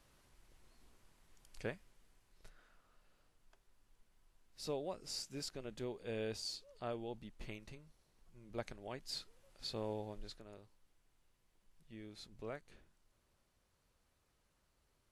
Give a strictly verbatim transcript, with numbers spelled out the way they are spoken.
Okay. So what's this gonna do is I will be painting in black and white. So I'm just gonna use black.